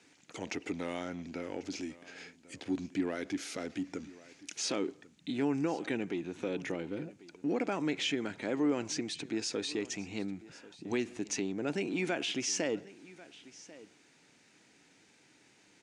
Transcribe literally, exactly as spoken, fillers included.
entrepreneur, and uh, obviously it wouldn't be right if I beat them. So you're not going to be the third driver. What about Mick Schumacher? Everyone seems to be associating him with the team, and I think you've actually said